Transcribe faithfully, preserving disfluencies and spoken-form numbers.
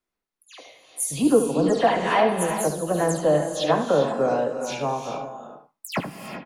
Sie begründete ein eigenes, das sogenannte Jungle Girl Genre.